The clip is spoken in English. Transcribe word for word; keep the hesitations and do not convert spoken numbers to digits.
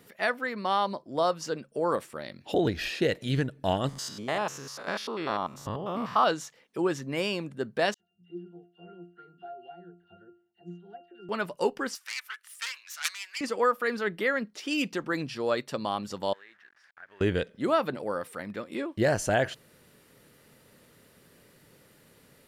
Every mom loves an Aura frame. Holy shit, even aunts? Yes, especially aunts. Oh. Because it was named the best digital photo frame by Wirecutter and selected as one of Oprah's favorite things. I mean, these Aura frames are guaranteed to bring joy to moms of all ages. I believe it. You have an Aura frame, don't you? Yes, I actually